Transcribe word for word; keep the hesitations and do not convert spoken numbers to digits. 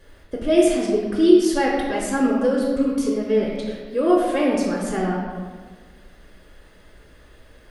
The place has been clean swept by some of those brutes in the village, your friends, Marcella.